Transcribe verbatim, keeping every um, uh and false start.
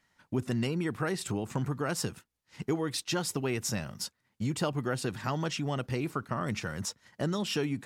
with the Name Your Price tool from Progressive. It works just the way it sounds. You tell Progressive how much you want to pay for car insurance, and they'll show you